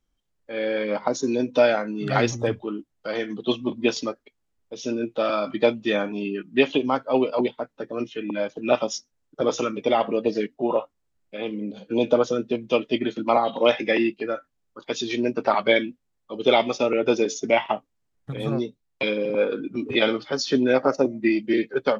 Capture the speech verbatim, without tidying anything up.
آه، حاسس ان انت يعني عايز ايوه. تاكل، فاهم، بتظبط جسمك. حاسس ان انت بجد يعني بيفرق معاك قوي قوي، حتى كمان في ال- في النفس. انت مثلا بتلعب رياضه زي الكوره، فاهم، ان إن انت مثلا تفضل تجري في الملعب رايح جاي كده، ما تحسش ان انت تعبان. او بتلعب مثلا رياضه زي السباحه، بالظبط. فاهمني. آه، يعني ما بتحسش ان نفسك بي- بيتقطع